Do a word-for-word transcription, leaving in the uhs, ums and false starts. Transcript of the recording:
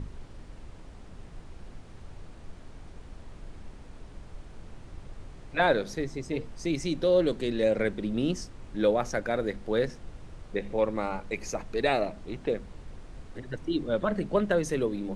Claro, sí, sí, sí. Sí, sí, todo lo que le reprimís lo va a sacar después de forma exasperada, ¿viste? Es así. Aparte, ¿cuántas veces lo vimos?